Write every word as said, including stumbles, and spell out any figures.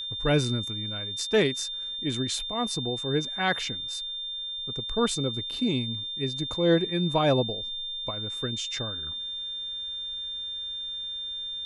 The President of the United States is responsible for his actions, but the person of the king is declared inviolable by the French Charter.